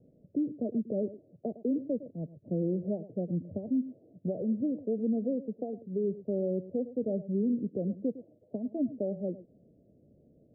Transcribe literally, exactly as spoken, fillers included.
Du, der i dag er indfødsretsprøve her klokken tretten, hvor en hel gruppe nervøse folk vil få testet deres viden i danske samfundsforhold.